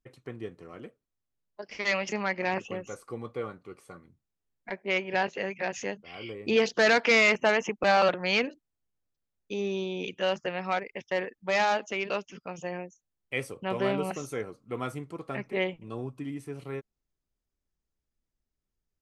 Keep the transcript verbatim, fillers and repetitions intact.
Aquí pendiente, ¿vale? Ok, muchísimas Me gracias. cuentas cómo te va en tu examen. Ok, gracias, gracias. Dale. Y espero que esta vez sí pueda dormir y todo esté mejor. Espero, voy a seguir todos tus consejos. Eso, Nos toma los vemos. consejos. Lo más importante, Ok, no utilices redes